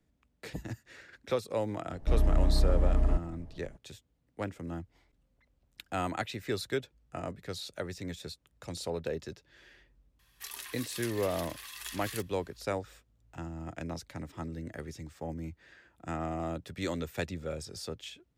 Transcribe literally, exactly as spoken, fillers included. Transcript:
close, um, uh, close my own server, and yeah, just went from there. Um, actually feels good uh, because everything is just consolidated into uh, Microblog itself, uh, and that's kind of handling everything for me. Uh, to be on the Fediverse as such